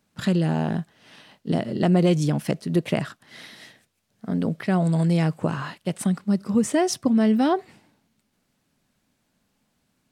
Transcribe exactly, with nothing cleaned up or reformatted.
après la, la, la maladie, en fait, de Claire. Donc là, on en est à quoi ? quatre cinq mois de grossesse pour Malva.